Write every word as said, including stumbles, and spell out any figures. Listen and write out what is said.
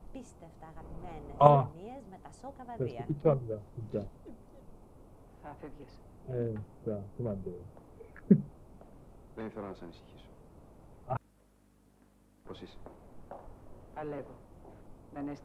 Απίστευτα αγαπημένες ταινίες με τα σοκ καβαδία. Θα φεύγεις. Ε, θα, σημαντικό. Δεν ήθελα να σε ανησυχήσω. Πώς είσαι? Παλεύω.